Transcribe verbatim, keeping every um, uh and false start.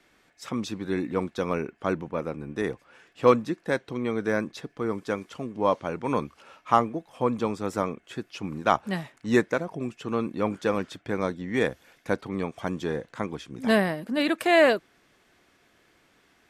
삼십일 일 영장을 발부받았는데요. 현직 대통령에 대한 체포영장 청구와 발부는 한국 헌정사상 최초입니다. 네. 이에 따라 공수처는 영장을 집행하기 위해 대통령 관저에 간 것입니다. 네, 근데 이렇게